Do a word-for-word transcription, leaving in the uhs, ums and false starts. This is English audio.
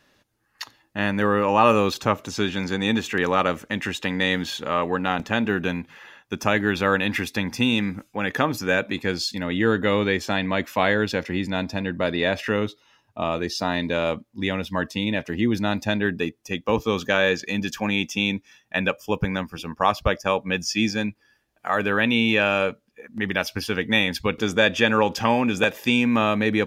And there were a lot of those tough decisions in the industry. A lot of interesting names uh, were non-tendered, and the Tigers are an interesting team when it comes to that because, you know, a year ago they signed Mike Fiers after he's non-tendered by the Astros. Uh, they signed uh, Leonys Martin after he was non-tendered. They take both those guys into twenty eighteen, end up flipping them for some prospect help mid-season. Are there any, uh, maybe not specific names, but does that general tone, does that theme uh, maybe